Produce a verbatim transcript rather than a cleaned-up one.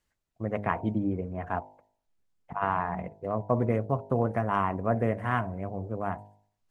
บรรยากาศที่ดีอะไรเงี้ยครับใช่เดี๋ยวก็ไปเดินพวกโซนตลาดหรือว่าเดินห้างอย่างเงี้ยผมคิดว่า